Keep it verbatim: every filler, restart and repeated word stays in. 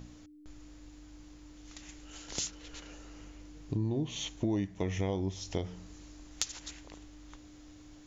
Ну спой пожалуйста.